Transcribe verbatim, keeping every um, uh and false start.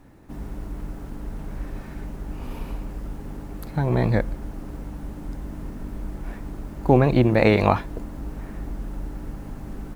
ช่างแม่งเถอะกูแม่งอินไปเองว่ะ